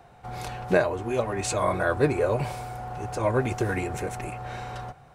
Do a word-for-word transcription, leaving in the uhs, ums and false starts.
Now, as we already saw in our video, it's already thirty and fifty.